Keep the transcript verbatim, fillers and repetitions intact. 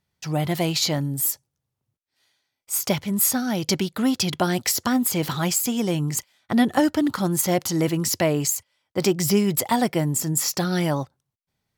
Renovations. Step inside to be greeted by expansive high ceilings and an open-concept living space that exudes elegance and style.